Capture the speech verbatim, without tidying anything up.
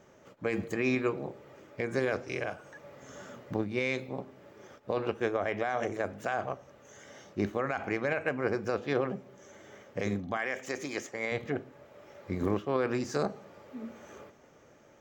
ventríloco, gente que hacía muñecos, otros que bailaban y cantaban. Y fueron las primeras representaciones en varias tesis que se han hecho, incluso de Elisa,